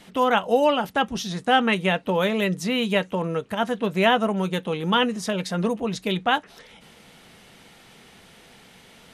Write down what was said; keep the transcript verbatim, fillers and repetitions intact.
Τώρα όλα αυτά που συζητάμε για το ελ εν τζι, για τον κάθετο διάδρομο, για το λιμάνι της Αλεξανδρούπολης κλπ.